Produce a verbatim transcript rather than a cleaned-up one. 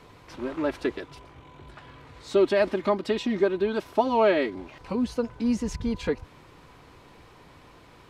We have a lift ticket. So to enter the competition, you got to do the following. Post an easy ski trick.